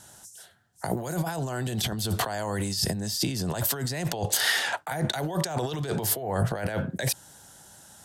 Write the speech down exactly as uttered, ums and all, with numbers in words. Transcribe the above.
What have I learned in terms of priorities in this season? Like, for example, I, I worked out a little bit before, right? I